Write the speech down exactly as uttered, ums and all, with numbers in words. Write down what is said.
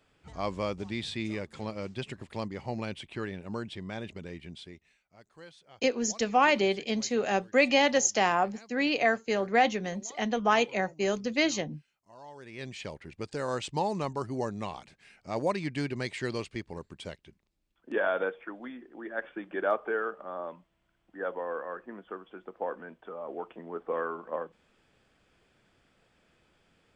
of uh, the D C uh, uh, District of Columbia Homeland Security and Emergency Management Agency. Uh, Chris, uh, it was divided into a Brigadestab, three airfield regiments, and a light airfield division. Are already in shelters, but there are a small number who are not. Uh, what do you do to make sure those people are protected? Yeah, that's true. We we actually get out there. Um, we have our, our Human Services Department uh, working with our, our